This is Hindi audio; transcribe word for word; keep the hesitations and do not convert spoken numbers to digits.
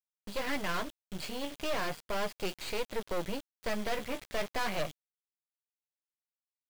यह नाम झील के आसपास के क्षेत्र को भी संदर्भित करता है।